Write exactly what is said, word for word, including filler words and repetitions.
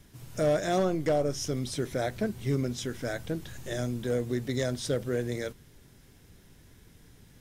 Uh, Alan got us some surfactant, human surfactant, and uh, we began separating it.